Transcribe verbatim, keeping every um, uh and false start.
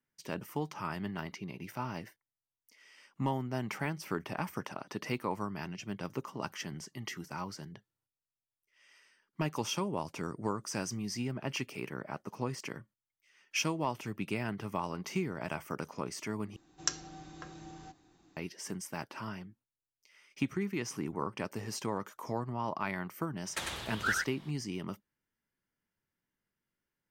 instead full-time in nineteen eighty-five. Mohn then transferred to Ephrata to take over management of the collections in two thousand. Michael Showalter works as museum educator at the cloister. Showalter began to volunteer at Ephrata Cloister when he since that time. He previously worked at the historic Cornwall Iron Furnace and the State Museum of